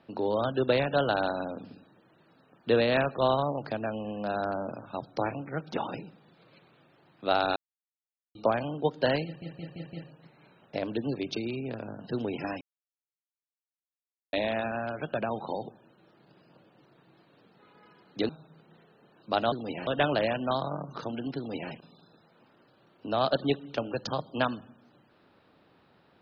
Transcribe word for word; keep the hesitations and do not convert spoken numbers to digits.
của đứa bé đó là đứa bé có một khả năng uh, học toán rất giỏi và toán quốc tế em đứng ở vị trí uh, thứ mười hai. Mẹ rất là đau khổ. Vẫn bà nói thứ mười hai, đáng lẽ nó không đứng thứ mười hai, nó ít nhất trong cái top năm